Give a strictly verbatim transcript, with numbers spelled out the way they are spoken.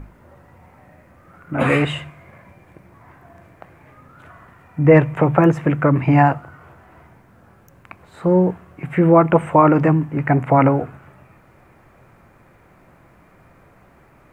Naresh. Their profiles will come here. So if you want to follow them, you can follow.